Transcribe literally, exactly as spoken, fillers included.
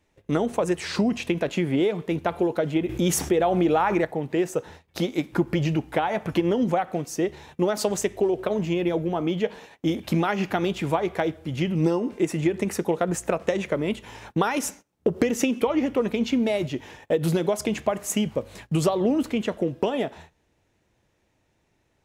Não fazer chute, tentativa e erro, tentar colocar dinheiro e esperar o milagre aconteça, que, que o pedido caia, porque não vai acontecer. Não é só você colocar um dinheiro em alguma mídia e que magicamente vai cair pedido. Não, esse dinheiro tem que ser colocado estrategicamente, mas o percentual de retorno que a gente mede é, dos negócios que a gente participa, dos alunos que a gente acompanha,